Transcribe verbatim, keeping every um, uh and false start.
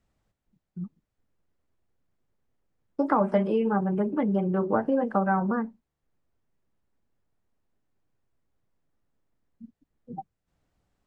Cái cầu tình yêu mà mình đứng mình nhìn được qua phía bên cầu rồng á.